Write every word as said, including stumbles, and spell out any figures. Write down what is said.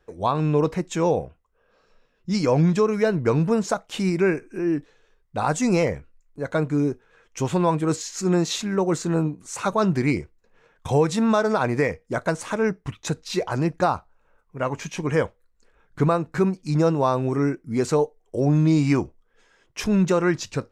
왕 노릇했죠. 이 영조를 위한 명분 쌓기를 나중에 약간 그 조선 왕조를 쓰는 실록을 쓰는 사관들이 거짓말은 아니되 약간 살을 붙였지 않을까라고 추측을 해요. 그만큼 인현 왕후를 위해서 only you, 충절을 지켰다.